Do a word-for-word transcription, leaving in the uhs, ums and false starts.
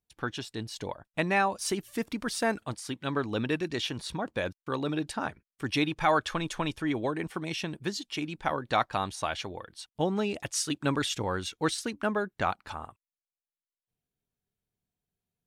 purchased in-store. And now, save fifty percent on Sleep Number limited edition smart beds for a limited time. For J D Power twenty twenty-three award information, visit j d power dot com slash awards. Only at Sleep Number stores or sleep number dot com.